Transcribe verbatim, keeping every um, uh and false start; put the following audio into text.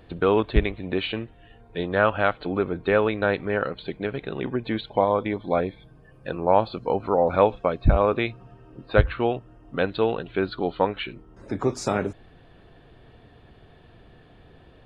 debilitating condition, they now have to live a daily nightmare of significantly reduced quality of life and loss of overall health, vitality, and sexual, mental, and physical function. The good side of